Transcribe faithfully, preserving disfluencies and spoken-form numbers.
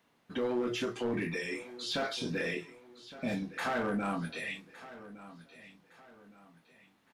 Dolachipotidae, Sepsidae, and Chironomidae.